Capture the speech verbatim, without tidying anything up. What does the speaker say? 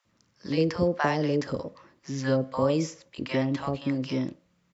Little by little, the boys began talking again.